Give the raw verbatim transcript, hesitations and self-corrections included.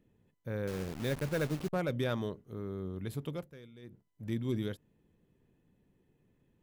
Eh, nella cartella principale abbiamo eh, le sottocartelle dei due diversi